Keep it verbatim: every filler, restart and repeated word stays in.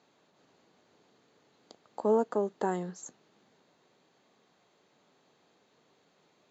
колокол times